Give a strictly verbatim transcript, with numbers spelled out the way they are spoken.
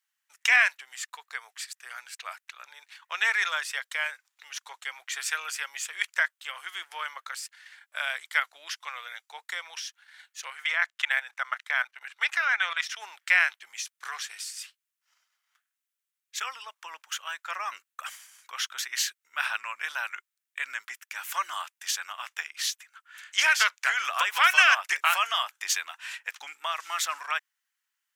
kääntymiskokemuksista, Johannes Lahtela, niin on erilaisia kääntymiskokemuksia, sellaisia, missä yhtäkkiä on hyvin voimakas ää, ikään kuin uskonnollinen kokemus. Se on hyvin äkkinäinen tämä kääntymys. Minkälainen oli sun kääntymisprosessi? Se oli loppujen lopuksi aika rankka, koska siis mähän on elänyt ennen pitkään fanaattisena ateistina. Ihan siis, totta. Kyllä, aivan Fanaatti- fanaatti- fanaattisena. Et kun mä, mä oon saanut ra-